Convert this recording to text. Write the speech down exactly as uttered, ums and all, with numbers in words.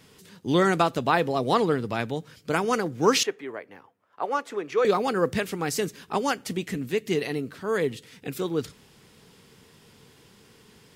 learn about the Bible. I want to learn the Bible, but I want to worship you right now. I want to enjoy you. I want to repent from my sins. I want to be convicted and encouraged and filled with